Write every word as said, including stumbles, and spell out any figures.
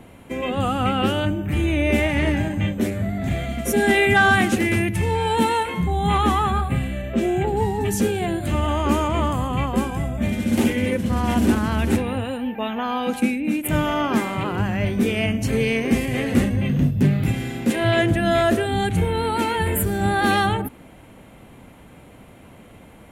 春天虽然是春花无限好，只怕那春光老去在眼前。